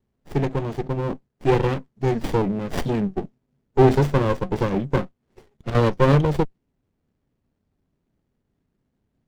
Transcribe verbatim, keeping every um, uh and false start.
se le conoce como Tierra del Sol Naciente. Por eso está bastante pesadita. Ahora, para nosotros